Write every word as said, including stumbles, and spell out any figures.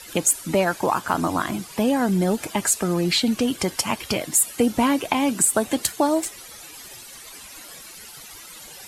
It's their guac on the line. They are milk expiration date detectives. They bag eggs like the twelve